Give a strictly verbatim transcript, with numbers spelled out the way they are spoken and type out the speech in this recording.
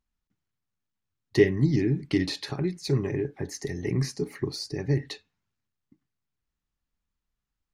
Der Nil gilt traditionell als der längste Fluss der Welt.